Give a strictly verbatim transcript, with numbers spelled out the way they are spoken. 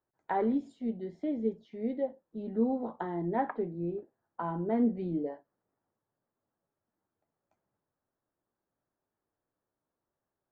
À l'issue de ses études, il ouvre un atelier à Mainville.